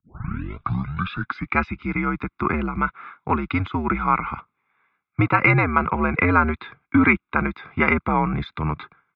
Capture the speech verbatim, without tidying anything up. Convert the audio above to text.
Myrkylliseksi käsikirjoitettu elämä olikin suuri harha. Mitä enemmän olen elänyt, yrittänyt ja epäonnistunut,